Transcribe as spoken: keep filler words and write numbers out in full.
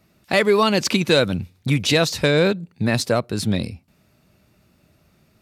Hey everyone, it's Keith Urban. You just heard Messed Up As Me.